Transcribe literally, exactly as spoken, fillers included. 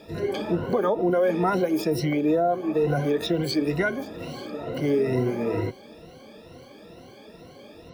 Bueno, una vez más la insensibilidad de las direcciones sindicales que